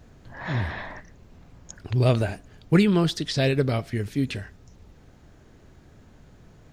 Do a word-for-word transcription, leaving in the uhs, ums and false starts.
Mm. Love that. What are you most excited about for your future?